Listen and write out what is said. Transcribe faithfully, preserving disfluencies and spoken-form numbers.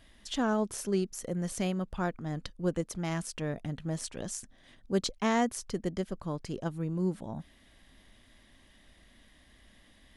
The child sleeps in the same apartment with its master and mistress, which adds to the difficulty of removal.